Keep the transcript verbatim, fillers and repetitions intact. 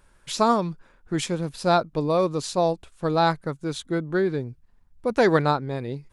Some who should have sat below the salt for lack of this good breeding, but they were not many.